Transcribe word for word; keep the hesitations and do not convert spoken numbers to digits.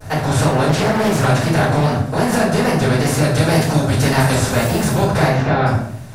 Kus online čiarnej značky Dragon len za deväť deväťdesiatdeväť kúpite na es vé iks bodka es ká.